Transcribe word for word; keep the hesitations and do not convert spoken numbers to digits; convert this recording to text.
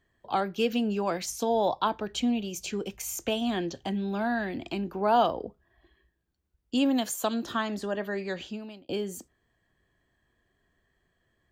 are giving your soul opportunities to expand and learn and grow. Even if sometimes whatever your human is